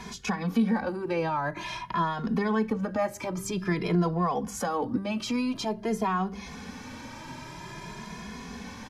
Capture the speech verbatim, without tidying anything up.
to try and figure out who they are. Um, they're like the best kept secret in the world. So make sure you check this out.